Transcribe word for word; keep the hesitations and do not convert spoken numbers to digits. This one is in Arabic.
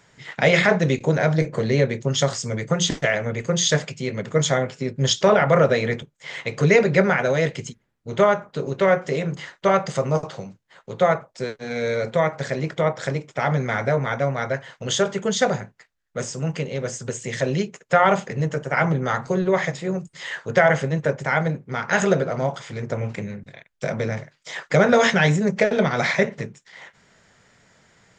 اي حد بيكون قبل الكليه بيكون شخص ما بيكونش ما بيكونش شاف كتير، ما بيكونش عامل كتير، مش طالع بره دايرته. الكليه بتجمع دوائر كتير، وتقعد وتقعد ايه، تقعد تفنطهم، وتقعد آه، تقعد تخليك تقعد تخليك تتعامل مع ده ومع ده ومع ده، ومش شرط يكون شبهك، بس ممكن ايه، بس بس يخليك تعرف ان انت تتعامل مع كل واحد فيهم، وتعرف ان انت تتعامل مع اغلب المواقف اللي انت ممكن تقابلها. كمان لو احنا عايزين نتكلم على حتة